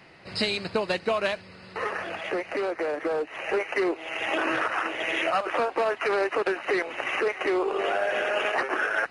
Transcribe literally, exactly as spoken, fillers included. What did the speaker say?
Team thought they'd got it. Thank you again, guys. Thank you. I'm so proud to race for this team. Thank you.